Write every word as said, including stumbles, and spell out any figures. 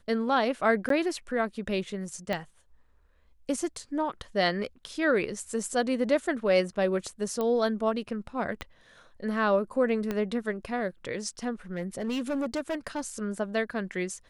In life, our greatest preoccupation is death. Is it not, then, curious to study the different ways by which the soul and body can part, and how, according to their different characters, temperaments, and even the different customs of their countries,